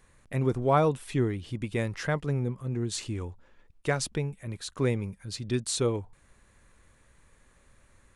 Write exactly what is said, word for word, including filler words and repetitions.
and with wild fury he began trampling them under his heel, gasping and exclaiming as he did so,